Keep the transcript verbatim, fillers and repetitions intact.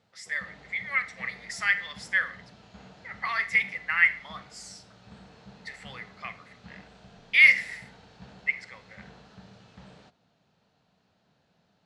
steroids. If you're on a twenty-week cycle of steroids, it's going to probably take you nine months to fully recover from that, if things go bad.